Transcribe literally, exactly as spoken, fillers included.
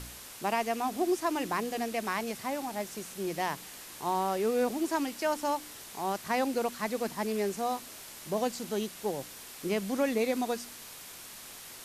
말하자면 홍삼을 만드는데 많이 사용을 할 수 있습니다. 어, 요 홍삼을 쪄서 어, 다용도로 가지고 다니면서 먹을 수도 있고, 이제 물을 내려 먹을 수